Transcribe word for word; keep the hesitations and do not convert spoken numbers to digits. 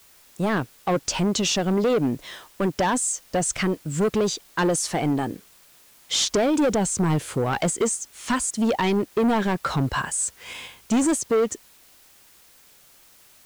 ja, authentischerem Leben. Und das, das kann wirklich alles verändern. Stell dir das mal vor, es ist fast wie ein innerer Kompass. Dieses Bild